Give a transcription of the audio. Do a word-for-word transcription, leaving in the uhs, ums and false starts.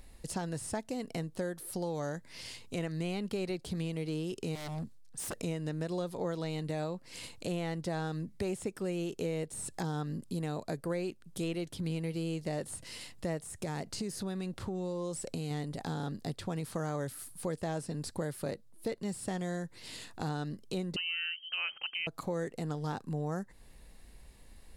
It's on the second and third floor in a man-gated community in in the middle of Orlando, and um, basically it's um, you know a great gated community that's that's got two swimming pools and um, a twenty-four hour, four thousand square foot fitness center, um, indoor court, and a lot more.